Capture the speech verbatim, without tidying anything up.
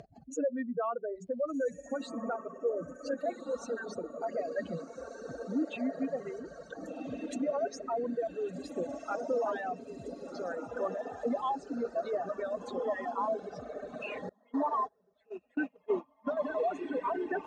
Internet Movie Database, they want to know questions about the film, so take it more seriously. Okay, okay. Would you be the lead? To be honest, I wouldn't be able to resist it. I feel like, um, sorry, go on. Are you asking me if that's yeah, what I'll be able to? Yeah, I was just, no, no, it wasn't true. I mean, that's